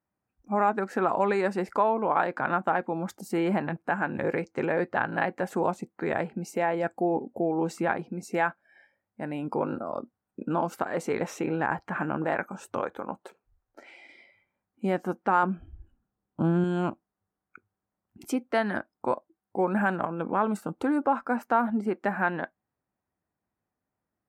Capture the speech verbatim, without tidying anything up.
Horatiuksella oli jo siis kouluaikana taipumusta siihen, että hän yritti löytää näitä suosittuja ihmisiä ja kuuluisia ihmisiä ja niin kuin nousta esille sillä, että hän on verkostoitunut. Ja tota, mm, sitten kun hän on valmistunut Tylypahkasta, niin sitten hän